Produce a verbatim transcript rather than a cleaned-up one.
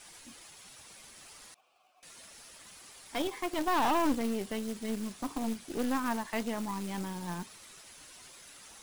اي حاجه بقى اه زي زي زي المطبخ هو مش بيقول لا على حاجه معينه